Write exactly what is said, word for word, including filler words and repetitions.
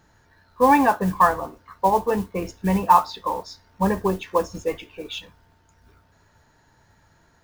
Growing up in Harlem, Baldwin faced many obstacles, one of which was his education.